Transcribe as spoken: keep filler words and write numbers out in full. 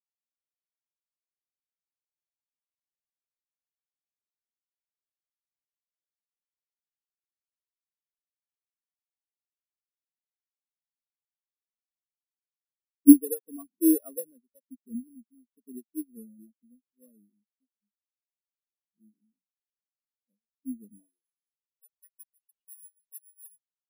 J'avais commencé avant, mais je n'ai pas pu finir. Maintenant, je peux le suivre la saison trois et suivre ma